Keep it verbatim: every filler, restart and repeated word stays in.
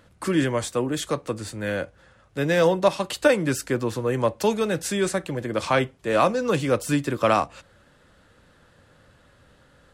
くりしました。嬉しかったですね。でね、本当は履きたいんですけど、その今東京ね、梅雨さっきも言ったけど入って雨の日が続いてるから